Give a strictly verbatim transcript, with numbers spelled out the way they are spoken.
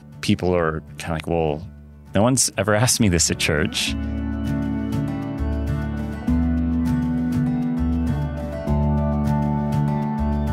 people are kind of like, well, no one's ever asked me this at church.